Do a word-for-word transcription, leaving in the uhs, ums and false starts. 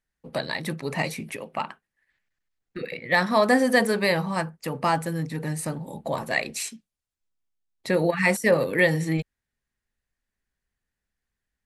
本来就不太去酒吧。对，然后但是在这边的话，酒吧真的就跟生活挂在一起。就我还是有认识